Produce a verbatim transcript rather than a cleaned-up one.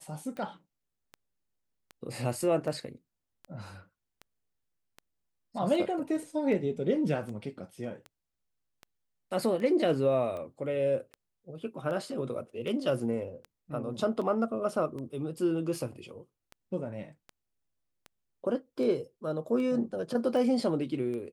さすか。さすは確かに。まあ、アメリカのテスト兵で言うと、レンジャーズも結構強い。あ、そう、レンジャーズは、これ、結構話したいことがあって、レンジャーズね、あの、うん、ちゃんと真ん中がさ、エムツー グスタフでしょ？そうだね。これって、あのこういうなんかちゃんと対戦者もできる